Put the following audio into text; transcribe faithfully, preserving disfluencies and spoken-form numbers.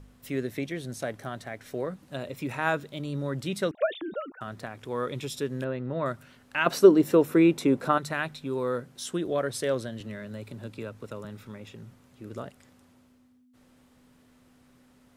a few of the features inside Contact four. Uh, if you have any more detailed questions on Contact or are interested in knowing more, absolutely feel free to contact your Sweetwater sales engineer and they can hook you up with all the information you would like.